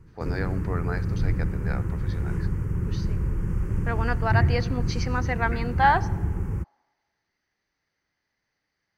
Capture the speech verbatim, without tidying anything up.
cuando hay algún problema de estos hay que atender a los profesionales. Pues sí. Pero bueno, tú ahora tienes muchísimas herramientas